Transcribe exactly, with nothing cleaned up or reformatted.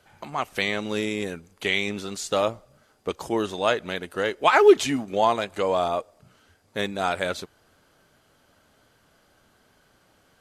my family and games and stuff, but Coors Light made it great. Why would you want to go out and not have some?